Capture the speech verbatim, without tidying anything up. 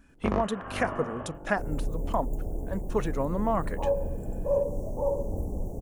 He wanted capital to patent the pump and put it on the market.